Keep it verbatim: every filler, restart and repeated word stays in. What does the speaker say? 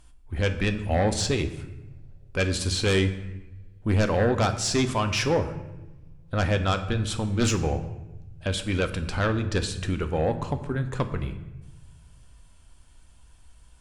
We had been all safe. That is to say, we had all got safe on shore, and I had not been so miserable as to be left entirely destitute of all comfort and company.